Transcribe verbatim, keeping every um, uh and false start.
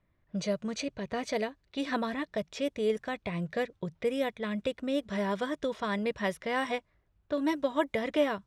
जब मुझे पता चला कि हमारा कच्चे तेल का टैंकर उत्तरी अटलांटिक में एक भयावह तूफान में फंस गया है तो मैं बहुत डर गया।